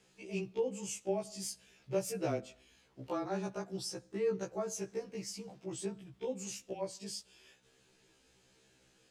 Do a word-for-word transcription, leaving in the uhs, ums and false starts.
em todos os postes da cidade. O Paraná já está com setenta, quase setenta e cinco por cento de todos os postes